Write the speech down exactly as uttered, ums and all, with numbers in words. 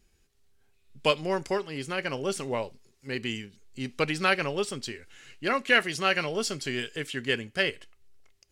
But more importantly, he's not going to listen. Well, maybe, he, but he's not going to listen to you. You don't care if he's not going to listen to you if you're getting paid.